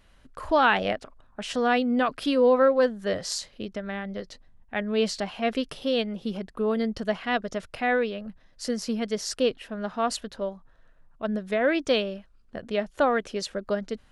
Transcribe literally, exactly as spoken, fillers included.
"Quiet, or shall I knock you over with this?" he demanded, and raised a heavy cane he had grown into the habit of carrying since he had escaped from the hospital, on the very day that the authorities were going to